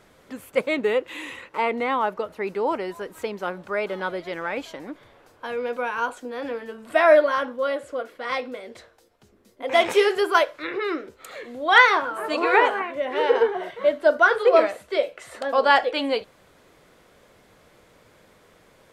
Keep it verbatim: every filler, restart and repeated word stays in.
understand it. And now I've got three daughters. It seems I've bred another generation. I remember asking Nana in a very loud voice what fag meant. And then she was just like, mm-hmm, wow. Cigarette? Yeah. It's a bundle Cigarette. of sticks. Bundle or that of sticks. thing that